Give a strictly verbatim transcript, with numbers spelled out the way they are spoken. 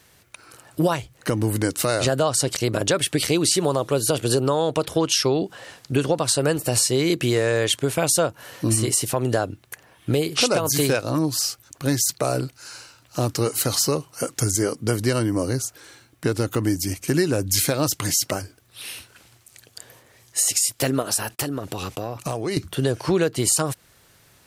Ouais. Comme vous venez de faire. J'adore ça, créer ma job. Je peux créer aussi mon emploi du temps. Je peux dire non, pas trop de shows. Deux, trois par semaine, c'est assez. Puis euh, je peux faire ça. Mm-hmm. C'est, c'est formidable. Mais je suis tenté. La différence principale entre faire ça, c'est-à-dire devenir un humoriste, puis être un comédien. Quelle est la différence principale? C'est que c'est tellement, ça a tellement pas rapport. Ah oui? Tout d'un coup, là, t'es sans...